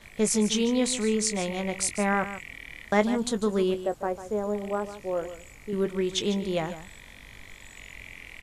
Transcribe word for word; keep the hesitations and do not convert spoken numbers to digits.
His ingenious reasoning and experiment led him to believe that by sailing westward, he would reach India.